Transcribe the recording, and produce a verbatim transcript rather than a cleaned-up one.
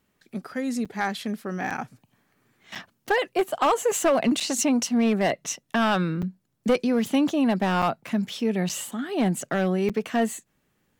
and crazy passion for math. But it's also so interesting to me that um, that you were thinking about computer science early, because